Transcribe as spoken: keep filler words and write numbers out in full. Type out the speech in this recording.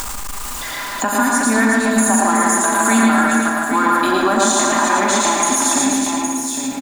The first European settlers of Freeburg were of English and Irish ancestry.